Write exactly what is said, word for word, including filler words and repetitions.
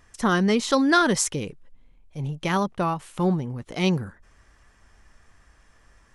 This time they shall not escape." And he galloped off, foaming with anger.